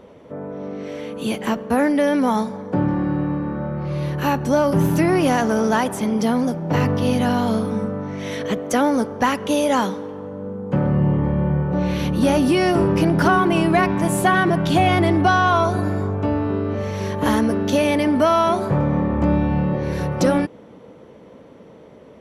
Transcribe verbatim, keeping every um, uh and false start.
Yeah, I burned them all. I blow through yellow lights and don't look back at all. I don't look back at all. Yeah, you can call me reckless, I'm a cannonball. I'm a cannonball. Don't